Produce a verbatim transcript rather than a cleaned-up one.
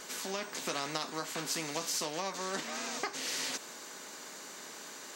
flick that I'm not referencing whatsoever.